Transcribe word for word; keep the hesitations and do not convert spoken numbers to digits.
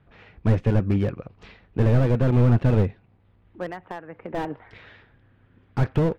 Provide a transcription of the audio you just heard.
María Estela Villalba. Delegada, ¿qué tal? Muy buenas tardes. Buenas tardes, ¿qué tal? Acto